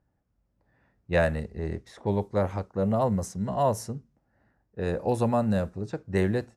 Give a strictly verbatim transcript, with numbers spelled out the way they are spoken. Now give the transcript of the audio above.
Yani e, psikologlar haklarını almasın mı? Alsın. E, o zaman ne yapılacak? Devlet